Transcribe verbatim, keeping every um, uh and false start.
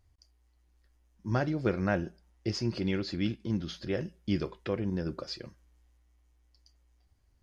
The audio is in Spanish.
Mario Bernal es ingeniero civil industrial y doctor en educación.